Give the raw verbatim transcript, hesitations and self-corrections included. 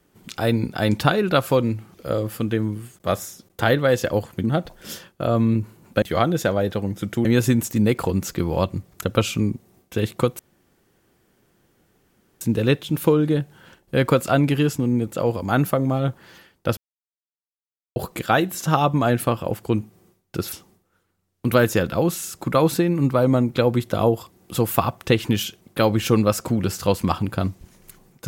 ein, ein Teil davon, äh, von dem, was teilweise auch mit hat, ähm, bei Johannes-Erweiterung zu tun. Bei mir sind es die Necrons geworden. Ich habe ja schon vielleicht kurz in der letzten Folge äh, kurz angerissen und jetzt auch am Anfang mal, dass wir auch gereizt haben, einfach aufgrund des, und weil sie halt aus, gut aussehen und weil man, glaube ich, da auch so farbtechnisch, glaube ich, schon was Cooles draus machen kann.